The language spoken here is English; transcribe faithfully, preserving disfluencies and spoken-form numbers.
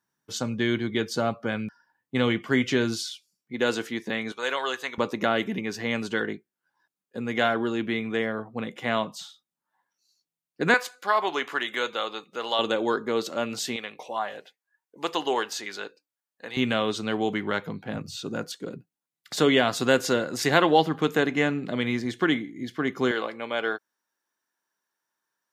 some dude who gets up and, you know, he preaches, he does a few things, but they don't really think about the guy getting his hands dirty and the guy really being there when it counts. And that's probably pretty good, though, that, that a lot of that work goes unseen and quiet. But the Lord sees it, and he knows, and there will be recompense, so that's good. So yeah, so that's uh see, how did Walther put that again? I mean, he's he's pretty he's pretty clear. Like, no matter